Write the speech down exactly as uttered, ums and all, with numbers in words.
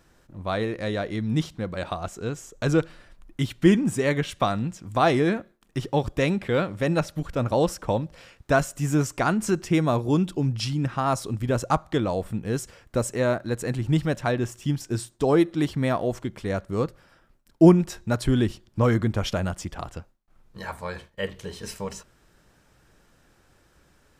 weil er ja eben nicht mehr bei Haas ist. Also ich bin sehr gespannt, weil ich auch denke, wenn das Buch dann rauskommt, dass dieses ganze Thema rund um Gene Haas und wie das abgelaufen ist, dass er letztendlich nicht mehr Teil des Teams ist, deutlich mehr aufgeklärt wird. Und natürlich neue Günther Steiner Zitate. Jawohl, endlich, es wurde.